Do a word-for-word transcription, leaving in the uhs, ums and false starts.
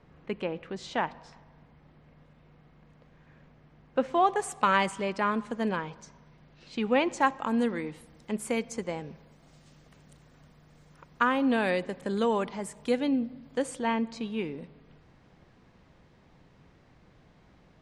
The gate was shut. Before the spies lay down for the night, she went up on the roof and said to them, "I know that the Lord has given this land to you,